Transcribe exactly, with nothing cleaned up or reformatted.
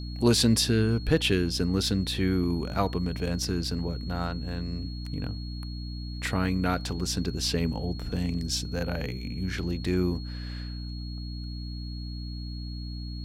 listen to pitches and listen to album advances and whatnot, and, you know, trying not to listen to the same old things that I usually do.